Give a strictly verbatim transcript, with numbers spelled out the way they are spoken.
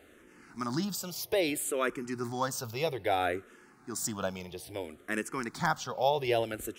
I'm going to leave some space so I can do the voice of the other guy. You'll see what I mean in just a moment. And it's going to capture all the elements that